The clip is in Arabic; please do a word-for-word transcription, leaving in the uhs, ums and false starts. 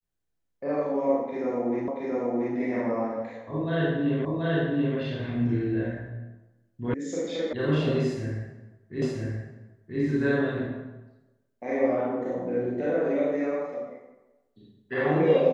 ايه اخبارك كده وايه الدنيا معاك؟ والله الدنيا ماشية الحمد لله. بقول لسه بتشجع يا باشا، كوره؟ لسه لسه لسه زي ما انا. ايوه يا عم، طب بتتابع رياضي ايه اكتر؟ يا عم، محلي ولا